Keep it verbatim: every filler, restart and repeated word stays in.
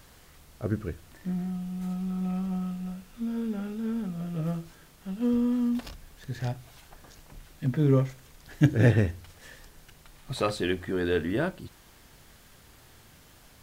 à peu près. C'est ça. Un peu gros. Ça, c'est le curé d'Alluya qui...